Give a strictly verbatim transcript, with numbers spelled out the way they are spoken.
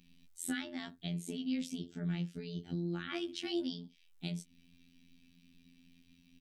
Sign up and save your seat for my free live training and